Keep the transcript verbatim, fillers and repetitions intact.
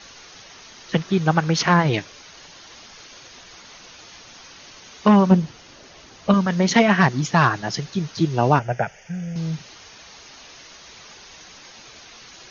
ฉันกินแล้วมันไม่ใช่อ่ะเออมันเออมันไม่ใช่อาหารอีสานนะฉันกินกินแล้วอ่ะมันแบบอืม